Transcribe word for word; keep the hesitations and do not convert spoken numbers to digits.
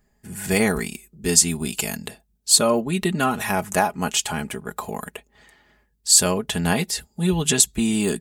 very busy weekend, so we did not have that much time to record. So tonight, we will just be